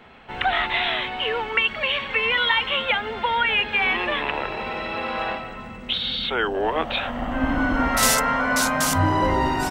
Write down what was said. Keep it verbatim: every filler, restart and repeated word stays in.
You make me feel like a young boy again. Say what?